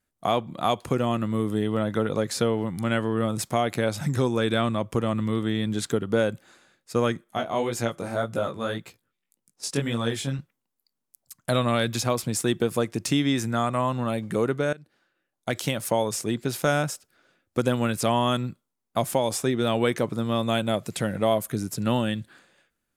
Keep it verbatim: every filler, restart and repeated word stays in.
I'll I'll put on a movie when I go to like so whenever we're on this podcast, I go lay down, I'll put on a movie and just go to bed. So like I always have to have that like stimulation. I don't know, it just helps me sleep. If like the T V is not on when I go to bed, I can't fall asleep as fast. But then when it's on, I'll fall asleep and I'll wake up in the middle of the night and I'll have to turn it off because it's annoying.